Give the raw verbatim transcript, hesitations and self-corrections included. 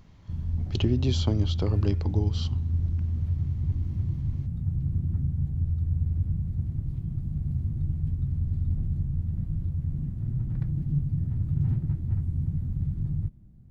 переведи соне сто рублей по голосу.